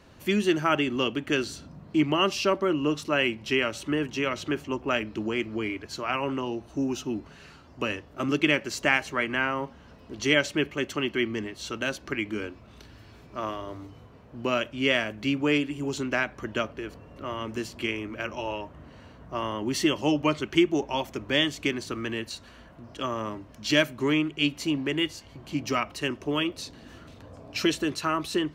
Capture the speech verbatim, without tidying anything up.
confusing how they look, because Iman Shumpert looks like J R Smith. J R Smith looked like Dwayne Wade. So I don't know who's who. But I'm looking at the stats right now. J R Smith played twenty-three minutes, so that's pretty good. Um, but yeah, D Wade, he wasn't that productive um, this game at all. Uh, we see a whole bunch of people off the bench getting some minutes. Um, Jeff Green, eighteen minutes. He dropped ten points. Tristan Thompson,